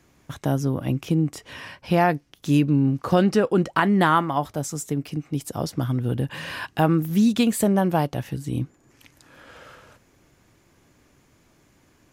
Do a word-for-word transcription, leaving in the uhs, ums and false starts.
da so ein Kind hergeben konnte und annahm auch, dass es dem Kind nichts ausmachen würde. Ähm, wie ging es denn dann weiter für Sie?